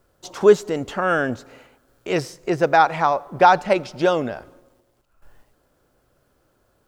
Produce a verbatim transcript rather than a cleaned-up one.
twists and turns is, is about how God takes Jonah.